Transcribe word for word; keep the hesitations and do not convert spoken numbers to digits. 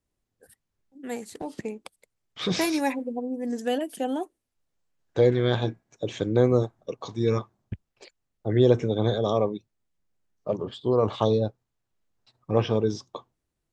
ماشي اوكي. تاني واحد يا حبيبي بالنسبة لك، يلا. تاني واحد، الفنانة القديرة، أميرة الغناء العربي، الأسطورة الحية، رشا رزق.